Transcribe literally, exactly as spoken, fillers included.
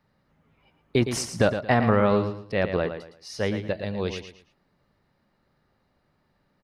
"It's the Emerald Tablet," said the Englishman.